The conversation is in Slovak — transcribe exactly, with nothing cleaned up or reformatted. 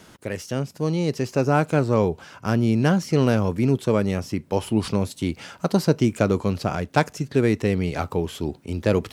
Kresťanstvo nie je cesta zákazov, ani násilného vynúcovania si poslušnosti, a to sa týka dokonca aj tak citlivej témy, akou sú interrupcie.